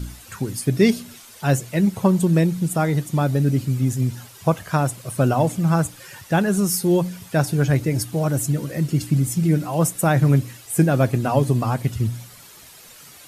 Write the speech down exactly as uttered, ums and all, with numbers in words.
Tools. Für dich als Endkonsumenten, sage ich jetzt mal, wenn du dich in diesem Podcast verlaufen hast, dann ist es so, dass du wahrscheinlich denkst, boah, das sind ja unendlich viele Siegel und Auszeichnungen, sind aber genauso Marketing